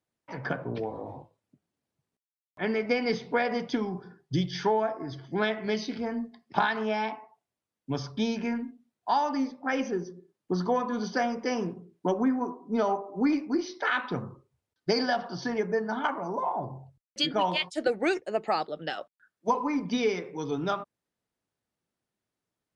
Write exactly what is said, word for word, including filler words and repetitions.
and cut the water off. And then it spread it to Detroit, is Flint, Michigan, Pontiac, Muskegon. All these places was going through the same thing. But we were, you know, we, we stopped them. They left the city of Benton Harbor alone. Did we get to the root of the problem, though? What we did was enough